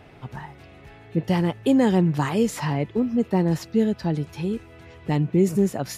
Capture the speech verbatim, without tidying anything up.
mit deiner inneren Weisheit und mit deiner Spiritualität dein Business aufs